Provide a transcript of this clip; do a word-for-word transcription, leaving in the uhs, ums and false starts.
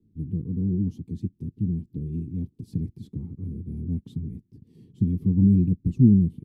och då orsaken sitter primärt då i hjärtats elektriska verksamhet. Så det är fråga om äldre personer